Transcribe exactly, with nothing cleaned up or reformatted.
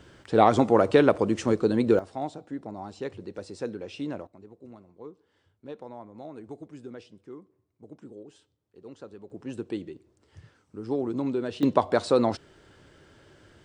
C'est la raison pour laquelle la production économique de la France a pu, pendant un siècle, dépasser celle de la Chine, alors qu'on est beaucoup moins nombreux. Mais pendant un moment, on a eu beaucoup plus de machines qu'eux, beaucoup plus grosses, et donc ça faisait beaucoup plus de P I B. Le jour où le nombre de machines par personne en